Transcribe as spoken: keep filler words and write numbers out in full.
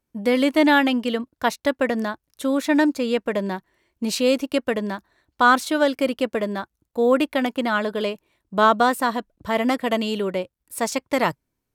ദളിതനാണെങ്കിലും കഷ്ടപ്പെടുന്ന, ചൂഷണം ചെയ്യപ്പെടുന്ന, നിഷേധിക്കപ്പെടുന്ന, പാർശ്വവൽക്കരിക്കപ്പെടുന്ന കോടിക്കണക്കിനാളുകളെ ബാബാസാഹെബ് ഭരണഘടനയിലൂടെ സശക്തരാക്കി.